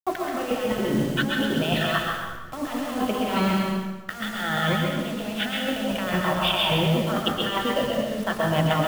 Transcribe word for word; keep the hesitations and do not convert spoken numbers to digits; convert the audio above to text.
ข้อมูลบริการอื่นมีไหมคะต้องการให้บริการอาหารให้เป็นการตอบแทนความผิดพลาดที่เกิดขึ้นจากโรงแรมเรา